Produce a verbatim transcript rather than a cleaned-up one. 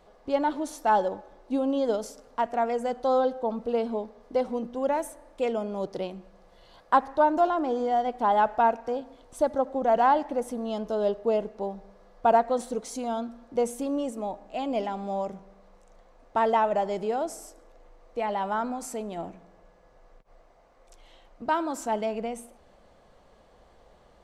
bien ajustado y unidos a través de todo el complejo de junturas que lo nutren. Actuando a la medida de cada parte, se procurará el crecimiento del cuerpo para construcción de sí mismo en el amor. Palabra de Dios, te alabamos, Señor. Vamos alegres